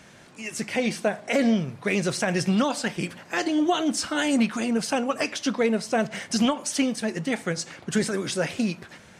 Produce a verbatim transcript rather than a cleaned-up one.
It's a case that n grains of sand is not a heap. Adding one tiny grain of sand, one extra grain of sand, does not seem to make the difference between something which is a heap